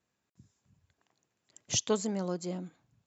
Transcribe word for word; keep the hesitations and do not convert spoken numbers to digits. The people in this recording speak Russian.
что за мелодия